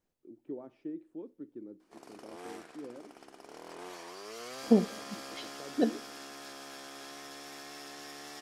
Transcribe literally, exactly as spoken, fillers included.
o que eu achei que fosse, porque na discussão tava falando que era.